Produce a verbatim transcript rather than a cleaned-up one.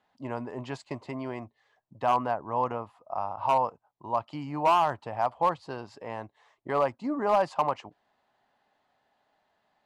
you know, and, and just continuing down that road of uh, how lucky you are to have horses. And you're like, do you realize how much